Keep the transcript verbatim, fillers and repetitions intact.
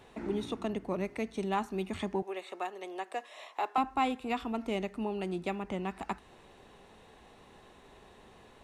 bu ñu sukkandikoo rek ci laas mi joxe boobu rek xibaar nañ nag papa yi ki nga xamante ne rek moom la ñu jamate nag ak